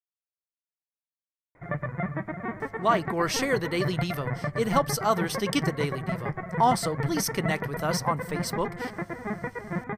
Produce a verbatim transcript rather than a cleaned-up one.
Like or share the Daily Devo. It helps others to get the Daily Devo. Also, please connect with us on Facebook.